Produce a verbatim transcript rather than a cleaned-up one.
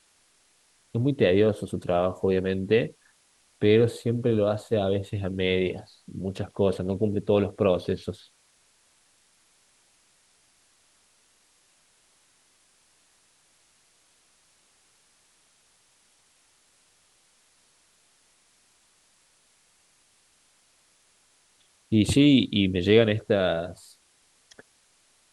Es muy tedioso su trabajo, obviamente, pero siempre lo hace a veces a medias, muchas cosas, no cumple todos los procesos. Y sí, y me llegan estas,